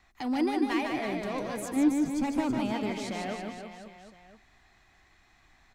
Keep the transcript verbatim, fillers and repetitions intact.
I want to invite our adult listeners to check out my other show,